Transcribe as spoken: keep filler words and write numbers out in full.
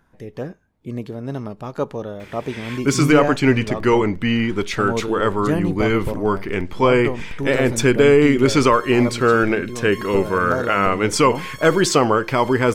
Theatre இன்னைக்கு வந்து நம்ம பார்க்க போற டாபிக் வந்து This is the opportunity to go and be the church wherever you live, work and play. And today this is our intern takeover. Um, and so every summer Calvary has